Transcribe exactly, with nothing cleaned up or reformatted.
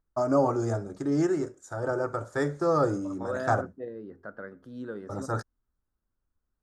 No, no boludeando. Quiero ir y saber hablar perfecto por y manejar. moverte y estar tranquilo y encima Conocer.